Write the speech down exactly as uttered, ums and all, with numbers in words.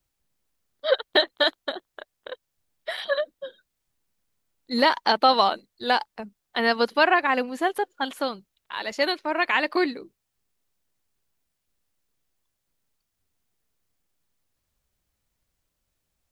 لا طبعا لا. انا بتفرج على مسلسل خلصان علشان اتفرج على كله.